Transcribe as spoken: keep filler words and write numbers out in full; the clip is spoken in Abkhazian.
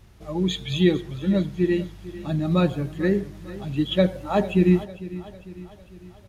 Аус бзиақәа рынагӡареи, анамаз акреи, азеқьаҭ аҭиреи